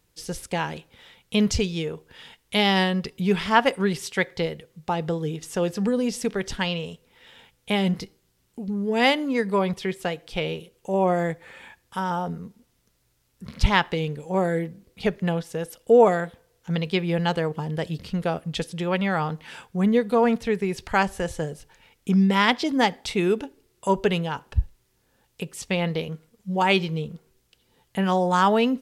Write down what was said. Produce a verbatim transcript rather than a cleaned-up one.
the sky into you, and you have it restricted by belief. So it's really super tiny. And when you're going through Psych K or um, tapping or hypnosis, or I'm going to give you another one that you can go just do on your own. When you're going through these processes, imagine that tube opening up, expanding, widening, and allowing